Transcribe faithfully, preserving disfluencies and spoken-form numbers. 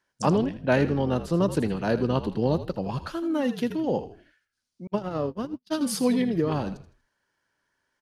あのね、ライブの夏祭りのライブの後どうなったかわかんないけど、まあ、ワンチャンそういう意味では